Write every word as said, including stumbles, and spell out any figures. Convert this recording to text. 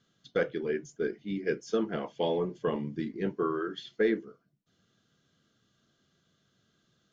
speculates that he had somehow fallen from the emperor's favor.